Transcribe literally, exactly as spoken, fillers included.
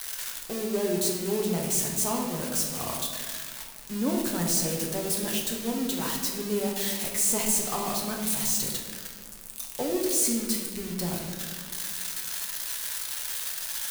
All roads in an ordinary sense are works of art, nor can I say that there is much to wonder at in the mere excess of art manifested. All that seemed to have been done